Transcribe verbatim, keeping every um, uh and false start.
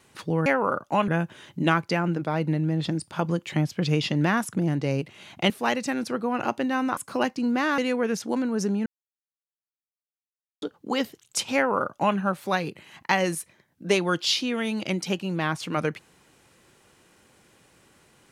floor terror on to knock down the Biden administration's public transportation mask mandate. And flight attendants were going up and down the collecting masks. Video where this woman was immune with terror on her flight as they were cheering and taking masks from other people.